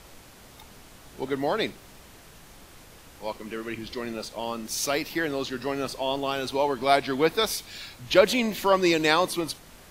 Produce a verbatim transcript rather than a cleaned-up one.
Well, good morning. Welcome to everybody who's joining us on site here, and those who are joining us online as well. We're glad you're with us. Judging from the announcements